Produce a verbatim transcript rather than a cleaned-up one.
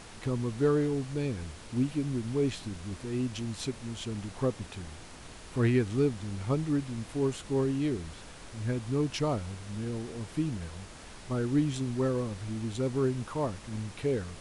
become a very old man, weakened and wasted with age and sickness and decrepitude. For he had lived an hundred and fourscore years, and had no child, male or female, by reason whereof he was ever in cart and care